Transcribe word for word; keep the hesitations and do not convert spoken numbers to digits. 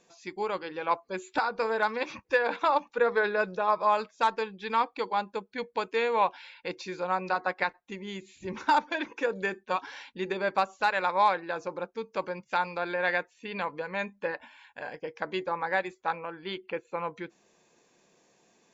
Assicuro che gliel'ho pestato veramente, ho proprio gli ho, da- ho alzato il ginocchio quanto più potevo e ci sono andata cattivissima perché ho detto gli deve passare la voglia, soprattutto pensando alle ragazzine, ovviamente, eh, che capito, magari stanno lì, che sono più